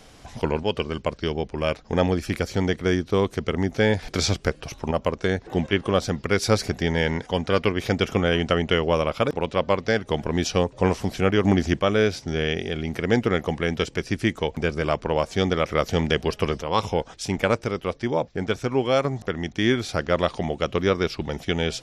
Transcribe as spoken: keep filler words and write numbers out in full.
con los votos del Partido Popular, una modificación de crédito que permite tres aspectos. Por una parte, cumplir con las empresas que tienen contratos vigentes con el Ayuntamiento de Guadalajara. Por otra parte, el compromiso con los funcionarios municipales del incremento en el complemento específico desde la aprobación de la relación de puestos de trabajo sin carácter retroactivo. Y en tercer lugar, permitir sacar las convocatorias de subvenciones